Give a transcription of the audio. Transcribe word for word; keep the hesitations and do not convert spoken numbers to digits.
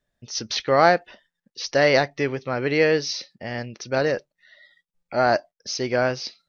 subscribe, stay active with my videos, and that's about it. Alright, see you guys.